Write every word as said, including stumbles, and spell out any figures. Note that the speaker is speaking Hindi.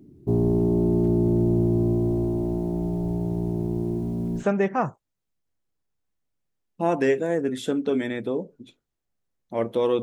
सन देखा? हाँ देखा है दृश्यम तो मैंने तो। और तो और